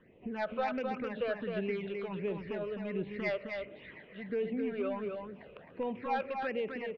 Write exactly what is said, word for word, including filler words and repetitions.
na forma de projeto de lei de conversão número sete de dois mil e onze, conforme parecer